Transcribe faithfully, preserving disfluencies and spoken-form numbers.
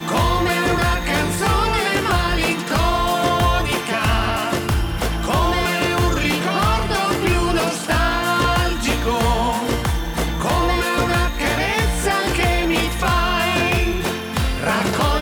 Come una canzone malinconica, come un ricordo più nostalgico, come una carezza che mi fai raccogliere.